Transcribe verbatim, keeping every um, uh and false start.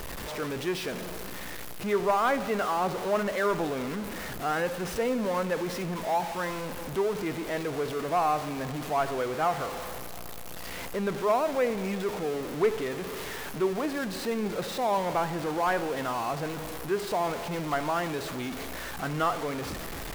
Master magician. He arrived in Oz on an air balloon, uh, and it's the same one that we see him offering Dorothy at the end of Wizard of Oz, and then he flies away without her. In the Broadway musical Wicked, the wizard sings a song about his arrival in Oz, and this song that came to my mind this week, I'm not going to sing.